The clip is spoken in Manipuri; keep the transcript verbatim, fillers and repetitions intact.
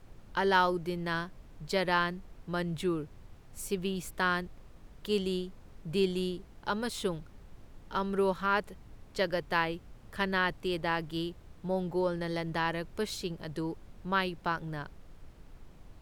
ꯑꯂꯥꯎꯗꯤꯟꯅ ꯖꯔꯥꯟ, ꯃꯟꯖꯨꯔ, ꯁꯤꯚꯤꯁ꯭ꯇꯥꯟ, ꯀꯤꯂꯤ, ꯗꯤꯜꯂꯤ ꯑꯃꯁꯨꯡ ꯑꯝꯔꯣꯍꯥꯗ ꯆꯒꯇꯥꯏ ꯈꯥꯅꯥꯇꯦꯗꯒꯤ ꯃꯣꯡꯒꯣꯜꯅ ꯂꯥꯟꯗꯥꯔꯛꯄꯁꯤꯡ ꯑꯗꯨ ꯃꯥꯏ ꯄꯥꯛꯅ